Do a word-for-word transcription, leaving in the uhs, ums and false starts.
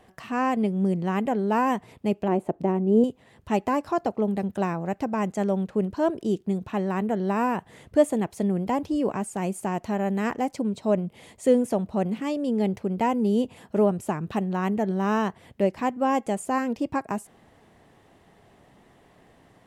ค่า หนึ่งหมื่น ล้านดอลลาร์ในปลายสัปดาห์นี้ภายใต้ข้อตกลงดังกล่าวรัฐบาลจะลงทุนเพิ่มอีก หนึ่งพัน ล้านดอลลาร์เพื่อสนับสนุนด้านที่อยู่อาศัยสาธารณะและชุมชนซึ่งส่งผลให้มีเงินทุนด้านนี้รวม สามพัน ล้านดอลลาร์โดยคาดว่าจะสร้างที่พักอาศัย